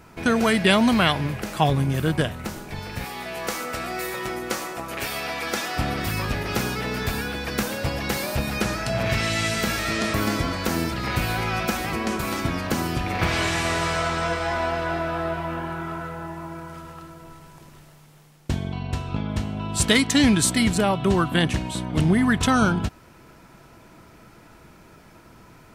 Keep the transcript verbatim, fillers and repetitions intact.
their way down the mountain, calling it a day. Stay tuned to Steve's Outdoor Adventures. When we return,